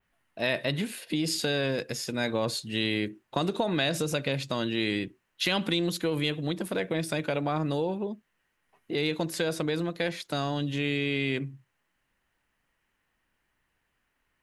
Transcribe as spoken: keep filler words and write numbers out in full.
É, é difícil é, esse negócio de. Quando começa essa questão de. Tinha primos que eu vinha com muita frequência em que eu era mais novo, e aí aconteceu essa mesma questão de.